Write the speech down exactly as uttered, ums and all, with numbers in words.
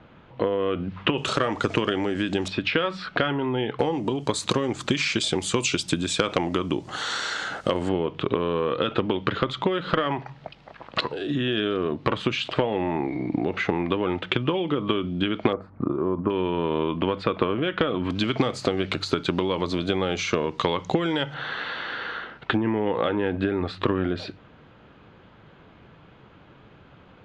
тот храм, который мы видим сейчас, каменный, он был построен в тысяча семьсот шестидесятом году. Вот. Это был приходской храм. И просуществовал он, в общем, довольно-таки долго, до, девятнадцатого, до двадцатого века. В девятнадцатом веке, кстати, была возведена еще колокольня. К нему они отдельно строились.